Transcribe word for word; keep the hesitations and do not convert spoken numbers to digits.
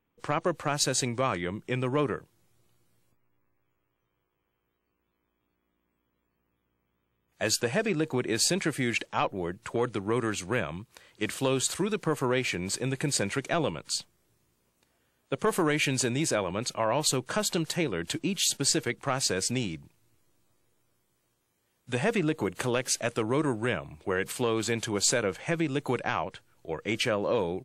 Proper processing volume in the rotor. As the heavy liquid is centrifuged outward toward the rotor's rim, it flows through the perforations in the concentric elements. The perforations in these elements are also custom tailored to each specific process need. The heavy liquid collects at the rotor rim, where it flows into a set of heavy liquid out, or H L O,